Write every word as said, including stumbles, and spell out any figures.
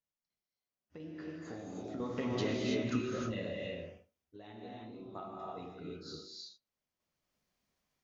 Pink foam floated gently through the air, landing in parked vehicles.